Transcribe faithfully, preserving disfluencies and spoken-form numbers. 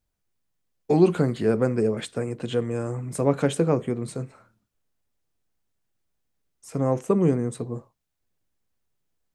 Olur kanki ya, ben de yavaştan yatacağım ya. Sabah kaçta kalkıyordun sen? Sen altıda mı uyanıyorsun sabah?